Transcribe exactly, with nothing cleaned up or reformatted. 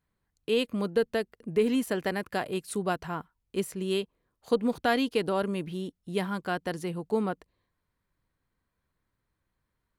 ایک مدت تک دہلی سلطنت کا ایک صوبہ تھا اس لیے خود مختاری کے دور میں بھی یہاں کا طرز حکومت